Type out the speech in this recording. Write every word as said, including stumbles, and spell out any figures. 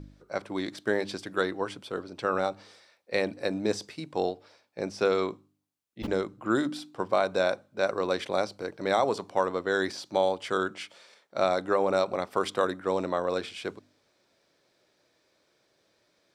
after we experience just a great worship service and turn around and, and miss people. And so, you know, groups provide that that relational aspect. I mean, I was a part of a very small church uh, growing up when I first started growing in my relationship with